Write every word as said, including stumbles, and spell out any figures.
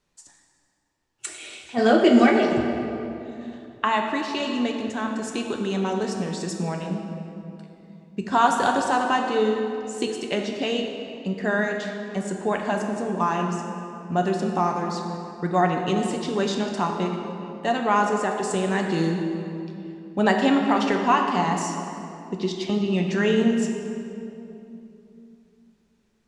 Hello, good morning. I appreciate you making time to speak with me and my listeners this morning. Because the other side of I Do seeks to educate, encourage, and support husbands and wives, mothers and fathers regarding any situation or topic that arises after saying I do. When I came across your podcast, which is Changing Your Dreams,